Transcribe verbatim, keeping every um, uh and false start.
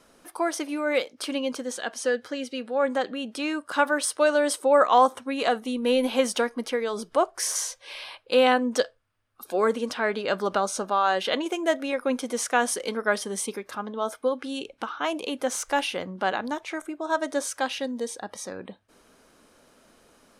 Of course, if you are tuning into this episode, please be warned that we do cover spoilers for all three of the main His Dark Materials books, and for the entirety of La Belle Sauvage. Anything that we are going to discuss in regards to the Secret Commonwealth will be behind a discussion, but I'm not sure if we will have a discussion this episode.